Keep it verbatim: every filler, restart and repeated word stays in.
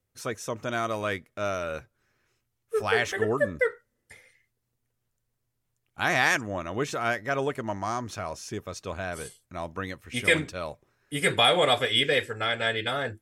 Looks like something out of like uh, Flash Gordon. I had one. I wish I got to look at my mom's house, see if I still have it, and I'll bring it for you show can, and tell. You can buy one off of eBay for nine ninety-nine.